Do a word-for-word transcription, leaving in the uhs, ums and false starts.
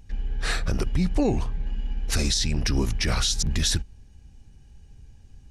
And the people, they seem to have just disappeared.